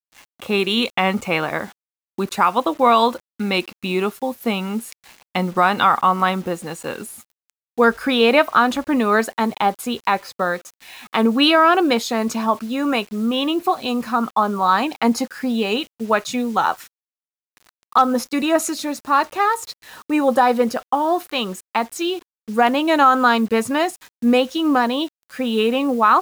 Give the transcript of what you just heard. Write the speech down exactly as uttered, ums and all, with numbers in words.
Katie and Taylor. We travel the world, make beautiful things, and run our online businesses. We're creative entrepreneurs and Etsy experts, and we are on a mission to help you make meaningful income online and to create what you love. On the Studio Sisters podcast, we will dive into all things Etsy, running an online business, making money, creating while